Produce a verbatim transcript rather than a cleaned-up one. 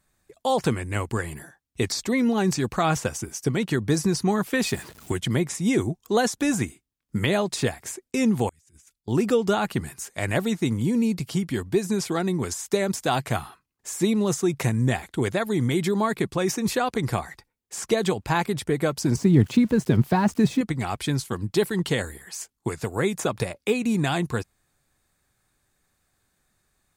Ultimate no-brainer. It streamlines your processes to make your business more efficient, which makes you less busy. Mail checks, invoices, legal documents, and everything you need to keep your business running with Stamps dot com. Seamlessly connect with every major marketplace and shopping cart. Schedule package pickups and see your cheapest and fastest shipping options from different carriers with rates up to eighty-nine percent.